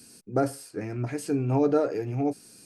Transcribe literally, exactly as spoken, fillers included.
بس يعني لما احس ان هو ده، يعني هو